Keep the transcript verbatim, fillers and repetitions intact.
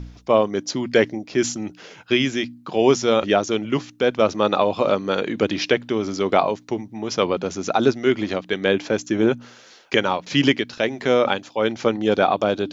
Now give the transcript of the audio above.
mit Zudecken, Kissen, riesig große, ja so ein Luftbett, was man auch ähm, über die Steckdose sogar aufpumpen muss, aber das ist alles möglich auf dem Melt-Festival. Genau, viele Getränke. Ein Freund von mir, der arbeitet